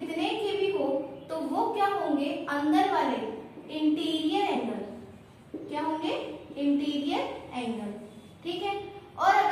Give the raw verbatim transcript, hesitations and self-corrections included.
इतने के भी हो तो वो क्या होंगे, अंदर वाले इंटीरियर एंगल, क्या होंगे, इंटीरियर एंगल। ठीक है। और